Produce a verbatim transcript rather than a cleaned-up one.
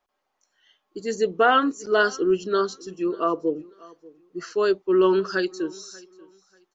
It is the band's last original studio album before a prolonged hiatus.